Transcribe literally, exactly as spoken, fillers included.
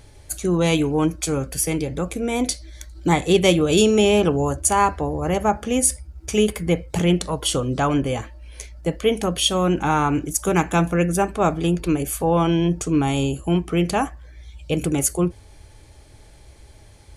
ask you where you want to, to send your document, now either your email, WhatsApp, or whatever. Please click the print option down there. The print option, um, it's gonna come, for example, I've linked my phone to my home printer and to my school.